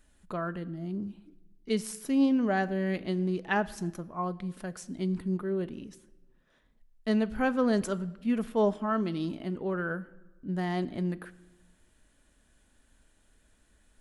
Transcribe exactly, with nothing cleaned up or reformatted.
gardening is seen rather in the absence of all defects and incongruities, in the prevalence of a beautiful harmony and order than in the